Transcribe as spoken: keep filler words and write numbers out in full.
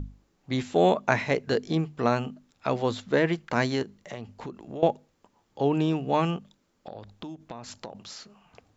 Before I had the implant, I was very tired and could walk only one or two bus stops.